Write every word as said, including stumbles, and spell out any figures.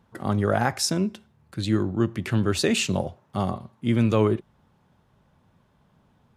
on your accent because you would be conversational, uh, even though it